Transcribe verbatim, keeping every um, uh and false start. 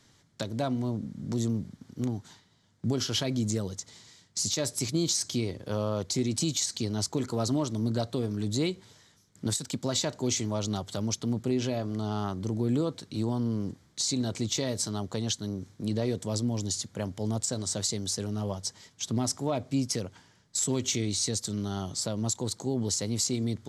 тогда мы будем ну, больше шаги делать. Сейчас технически, э, теоретически, насколько возможно, мы готовим людей, но все-таки площадка очень важна, потому что мы приезжаем на другой лед, и он сильно отличается, нам, конечно, не дает возможности прям полноценно со всеми соревноваться. Потому что Москва, Питер, Сочи, естественно, Московская область, они все имеют